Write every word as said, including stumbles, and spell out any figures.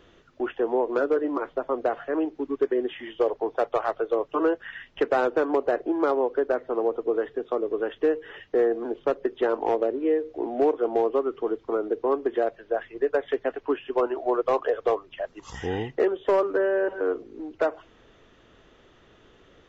گوشت مرغ نداریم. مصرفم در همین حدود بین شش هزار و پانصد تا هفت هزار تن که بعضا ما در این مواقع در سنوات گذشته سال گذشته نسبت به جمع آوری مرغ مازاد تولید کنندگان به جهت ذخیره در شرکت پشتیبانی امور دام اقدام می‌کردیم. امسال در